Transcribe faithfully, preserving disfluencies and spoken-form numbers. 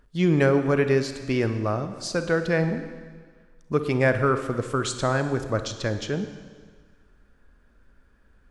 You know what it is to be in love, said D'Artagnan, looking at her for the first time with much attention.